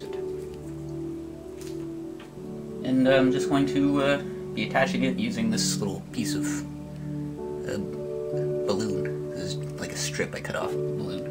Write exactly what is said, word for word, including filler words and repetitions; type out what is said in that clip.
And I'm just going to uh, be attaching it using this little piece of uh, balloon. This is like a strip I cut off of the balloon.